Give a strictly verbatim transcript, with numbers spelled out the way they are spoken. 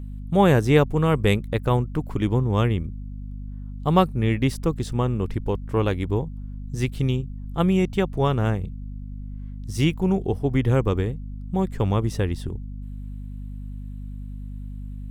মই আজি আপোনাৰ বেংক একাউণ্টটো খুলিব নোৱাৰিম। আমাক নিৰ্দিষ্ট কিছুমান নথি-পত্ৰ লাগিব যিখিনি আমি এতিয়া পোৱা নাই। যিকোনো অসুবিধাৰ বাবে মই ক্ষমা বিচাৰিছোঁ।